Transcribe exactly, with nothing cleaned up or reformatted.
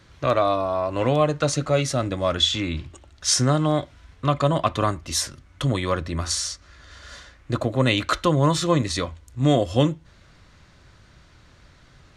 だから呪われた世界遺産でもあるし、砂の中のアトランティスとも言われています。でここね行くとものすごいんですよ。もうほん